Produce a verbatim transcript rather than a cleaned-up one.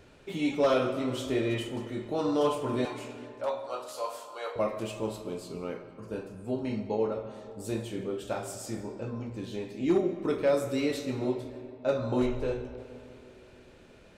E claro, tínhamos de ter este, porque quando nós perdemos, é o comando que sofre a maior parte das consequências, não é? Portanto, vou-me embora, duzentos V-Bucks, está acessível a muita gente. E eu, por acaso, dei este emote a muita